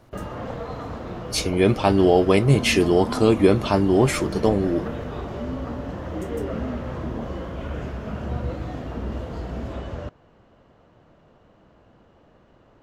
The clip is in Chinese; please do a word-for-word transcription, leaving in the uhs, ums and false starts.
浅圆盘螺为内齿螺科圆盘螺属的动物。